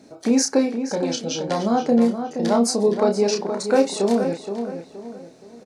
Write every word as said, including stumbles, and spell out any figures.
подпиской, конечно же, донатами, финансовую поддержку. Пускай все